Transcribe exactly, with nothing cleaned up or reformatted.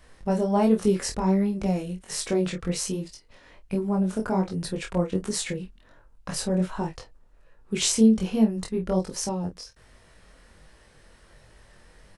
By the light of the expiring day, the stranger perceived, in one of the gardens which bordered the street, a sort of hut, which seemed to him to be built of sods.